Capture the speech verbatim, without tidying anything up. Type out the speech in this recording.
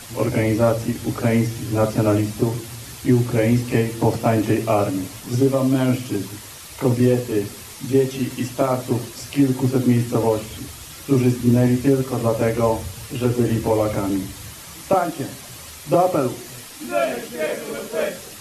organizacji ukraińskich nacjonalistów i ukraińskiej powstańczej armii. Wzywam mężczyzn, kobiety, dzieci i starców z kilkuset miejscowości, którzy zginęli tylko dlatego, że byli Polakami. Wstańcie! Do apelu!